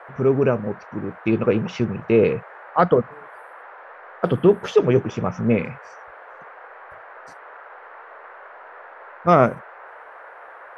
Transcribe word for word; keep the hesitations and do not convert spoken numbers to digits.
プログラムを作るっていうのが今趣味で、あと、あと読書もよくしますね。まあ、